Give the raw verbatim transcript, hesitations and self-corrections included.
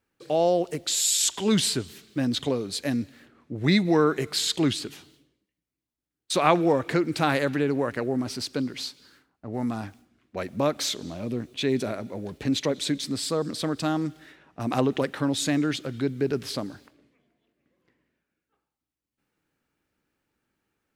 all exclusive men's clothes, and we were exclusive. So I wore a coat and tie every day to work. I wore my suspenders. I wore my white bucks or my other shades. I, I wore pinstripe suits in the summer, summertime. Um, I looked like Colonel Sanders a good bit of the summer.